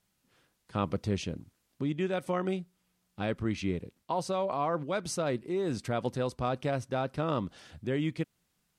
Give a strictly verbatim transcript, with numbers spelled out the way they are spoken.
competition. Will you do that for me? I appreciate it. Also, our website is travel tales podcast dot com. There you can